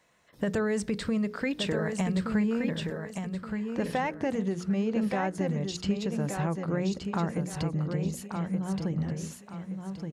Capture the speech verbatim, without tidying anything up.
that there is between the creature and the creator. And the creator. The fact that it is made in God's image teaches us how great our indignities and loveliness.